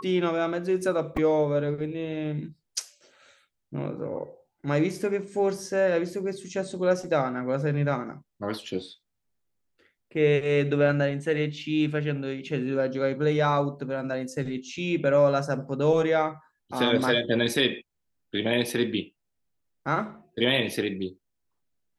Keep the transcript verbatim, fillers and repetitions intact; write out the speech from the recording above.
mattino aveva mezzo iniziato a piovere, quindi non lo so. Ma hai visto che forse, hai visto che è successo con la Sitana, con la Salernitana? Ma che è successo? Che doveva andare in Serie C facendo, cioè doveva giocare i play-out per andare in Serie C, però la Sampdoria... Se, ah, se, ma... in serie, rimanere in Serie B. Ah? Rimanere in Serie B.